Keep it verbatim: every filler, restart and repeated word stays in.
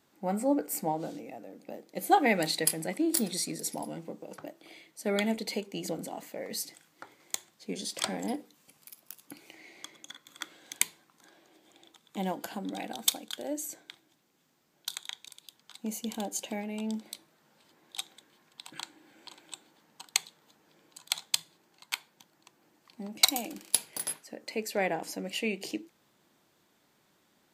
One's a little bit smaller than the other, but it's not very much difference. I think you can just use a small one for both. But so we're going to have to take these ones off first. So you just turn it. And it'll come right off like this. You see how it's turning? Okay, so it takes right off, so make sure you keep